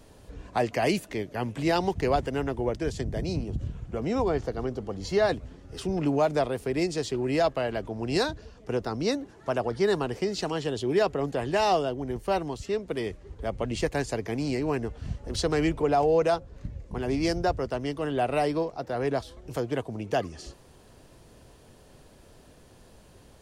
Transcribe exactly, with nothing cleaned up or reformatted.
Al CAIF, que ampliamos, que va a tener una cobertura de sesenta niños. Lo mismo con el destacamento policial. Es un lugar de referencia de seguridad para la comunidad, pero también para cualquier emergencia más allá de la seguridad, para un traslado de algún enfermo. Siempre la policía está en cercanía. Y bueno, Empezamos a Vivir colabora con la vivienda, pero también con el arraigo a través de las infraestructuras comunitarias.